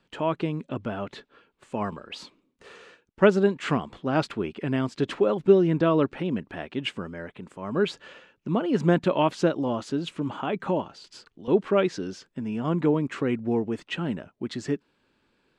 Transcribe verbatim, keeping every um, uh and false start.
talking about farmers. President Trump last week announced a twelve billion dollars payment package for American farmers. The money is meant to offset losses from high costs, low prices, and the ongoing trade war with China, which has hit